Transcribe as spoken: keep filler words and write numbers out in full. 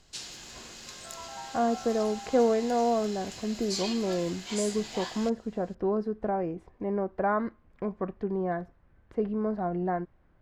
Ay, pero qué bueno hablar contigo. Me, me gustó como escuchar tu voz otra vez. En otra oportunidad seguimos hablando.